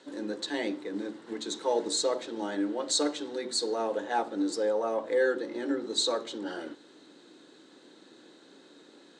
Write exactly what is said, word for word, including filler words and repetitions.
in the tank, and it, which is called the suction line. And what suction leaks allow to happen is they allow air to enter the suction line.